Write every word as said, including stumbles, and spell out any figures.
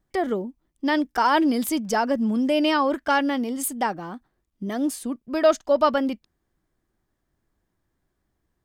ಕಂಡಕ್ಟರ್ರು ನನ್ ಕಾರ್ ನಿಲ್ಸಿದ್ ಜಾಗದ್ ಮುಂದೆನೇ ಅವ್ರ್ ಕಾರ್‌ನ ನಿಲ್ಲಿಸ್ದಾಗ ನಂಗ್ ಸುಟ್ಬಿಡೋಷ್ಟ್ ಕೋಪ ಬಂದಿತ್ತು.